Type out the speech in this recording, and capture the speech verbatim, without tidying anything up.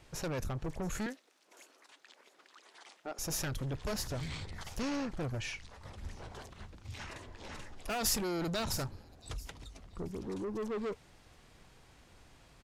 Ça va être un peu confus. Ah, ça c'est un truc de poste. Oh la vache. Ah, c'est le, le bar ça. Go, go, go, go, go, go.